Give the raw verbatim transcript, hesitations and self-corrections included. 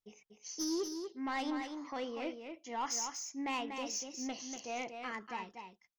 Hi mae'n hwyr dros megis milltir adeg.